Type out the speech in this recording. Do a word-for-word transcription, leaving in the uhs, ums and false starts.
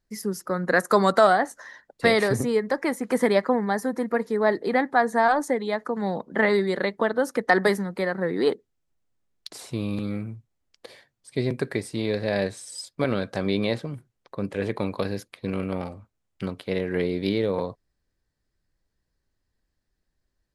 y sus contras, como todas, Sí. pero siento que sí que sería como más útil porque igual ir al pasado sería como revivir recuerdos que tal vez no quieras revivir. Sí, es que siento que sí, o sea, es, bueno, también eso, encontrarse con cosas que uno no, no quiere revivir o